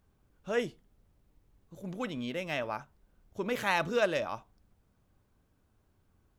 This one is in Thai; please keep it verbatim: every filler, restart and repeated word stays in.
เฮ้ยคุณพูดอย่างนี้ได้ไงวะคุณไม่แคร์เพื่อนเลยเหรอ